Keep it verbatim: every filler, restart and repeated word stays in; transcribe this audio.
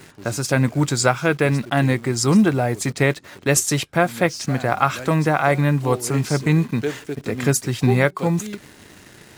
Das ist eine gute Sache, denn eine gesunde Laizität lässt sich perfekt mit der Achtung der eigenen Wurzeln verbinden, mit der christlichen Herkunft